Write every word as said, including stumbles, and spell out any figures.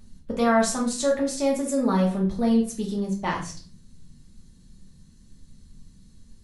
but there are some circumstances in life when plain speaking is best.